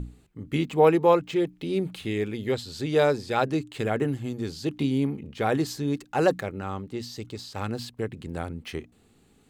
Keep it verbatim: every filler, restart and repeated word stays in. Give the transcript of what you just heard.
بیٖچ والی بال چھِ ٹیٖم کھیل یوٚس زٕ یا زیادٕ کھلاڑٮ۪ن ہٕنٛدۍ زٕ ٹیٖم جالہِ سۭتۍ الگ کرنہٕ آمتِس أکِس صحنَس پٮ۪ٹھ گِنٛدان چھِ۔